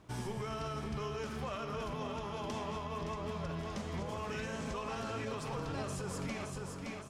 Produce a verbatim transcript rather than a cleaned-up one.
Jugando de farol, muriendo labios por las esquinas, esquinas.